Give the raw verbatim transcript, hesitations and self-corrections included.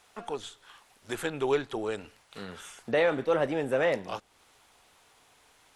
ماركوز ديفند ويل تو وين دايما بتقولها دي من زمان.